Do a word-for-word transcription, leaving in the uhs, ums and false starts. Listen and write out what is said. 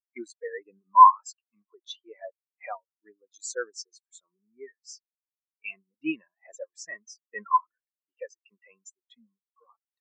He was buried in the mosque in which he had held religious services for so many years, and Medina has ever since been honored because it contains the tomb of the Prophet.